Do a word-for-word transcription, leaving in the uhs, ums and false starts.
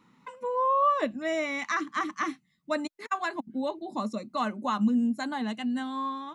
พูด แหม อะ ๆ ๆ วันนี้ ถ้า วันของกู ก็กูขอสวยก่อนกว่ามึงสักหน่อยแล้วกันเนาะ